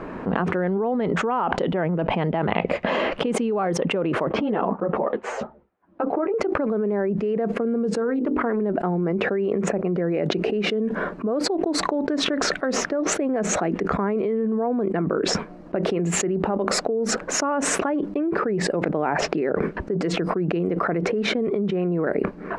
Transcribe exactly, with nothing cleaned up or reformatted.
after enrollment dropped during the pandemic. K C U R's Jody Fortino reports. According to preliminary data from the Missouri Department of Elementary and Secondary Education, most local school districts are still seeing a slight decline in enrollment numbers. But Kansas City Public Schools saw a slight increase over the last year. The district regained accreditation in January.